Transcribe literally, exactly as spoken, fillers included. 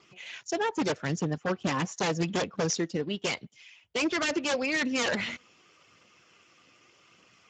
So that's a difference in the forecast as we get closer to the weekend. Things are about to get weird here.